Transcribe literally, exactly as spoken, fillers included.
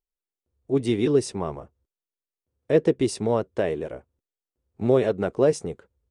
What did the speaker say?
Удивилась мама. Это письмо от Тайлера. Мой одноклассник,